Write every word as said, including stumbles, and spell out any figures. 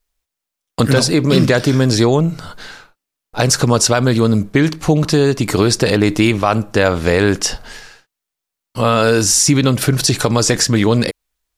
Und genau. Das eben in der Dimension, eins Komma zwei Millionen Bildpunkte, die größte L E D-Wand der Welt, äh, siebenundfünfzig Komma sechs Millionen